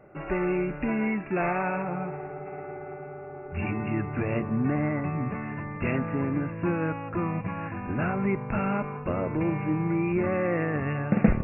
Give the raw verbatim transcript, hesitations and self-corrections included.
Babies laugh, gingerbread men dance in a circle, lollipop bubbles in the air.